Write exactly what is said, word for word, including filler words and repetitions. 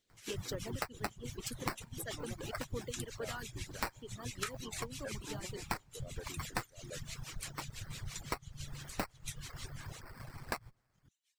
என் ஜன்னலுக்கு வெளியே விசித்திர சுட்டி சத்தம் கேட்டுக்கொண்டே இருப்பதால் என்னால் இரவில் தூங்க முடியாது.